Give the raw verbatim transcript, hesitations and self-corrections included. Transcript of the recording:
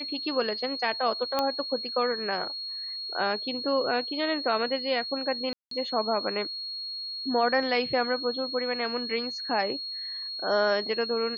ঠিকই বলেছেন, চাটা অতটা হয়তো ক্ষতিকর না। আহ কিন্তু আহ, কি জানেন তো, আমাদের যে এখনকার দিনে যে স্বভাব, মানে মডার্ন লাইফে আমরা প্রচুর পরিমাণে এমন ড্রিঙ্কস খাই, আহ যেটা ধরুন